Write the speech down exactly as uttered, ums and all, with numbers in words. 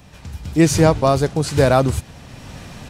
Esse rapaz é considerado